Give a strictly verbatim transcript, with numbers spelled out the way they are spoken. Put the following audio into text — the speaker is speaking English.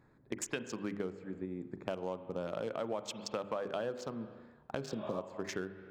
extensively go through the, the catalog, but I, I watch some stuff. I, I have some I have some thoughts for sure.